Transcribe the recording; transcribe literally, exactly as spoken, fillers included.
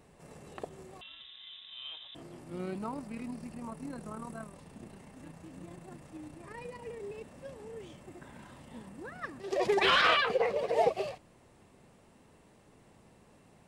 Euh, non, Bérénice et Clémentine, elles ont un an d'avance. Ah là, le nez tout rouge.